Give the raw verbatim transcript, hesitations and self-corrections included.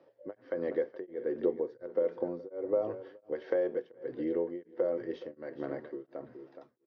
Megfenyeget téged egy doboz eperkonzervvel, vagy fejbecsap egy írógéppel, és én megmenekültem.